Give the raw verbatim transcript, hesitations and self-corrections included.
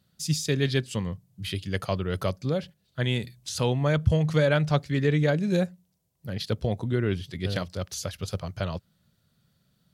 Cisse ile Jetson'u bir şekilde kadroya kattılar. Hani savunmaya Ponk ve Eren takviyeleri geldi de yani işte Ponk'u görüyoruz işte geçen evet. hafta yaptı saçma sapan penaltı.